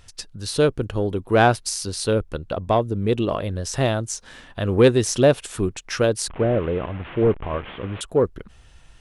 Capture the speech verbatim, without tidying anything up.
The serpent holder grasps the serpent above the middle in his hands, and with his left foot treads squarely on the foreparts of the scorpion.